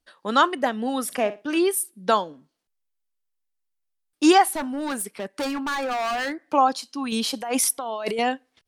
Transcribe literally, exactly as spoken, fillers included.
O nome da música é Please Don't. E essa música tem o maior plot twist da história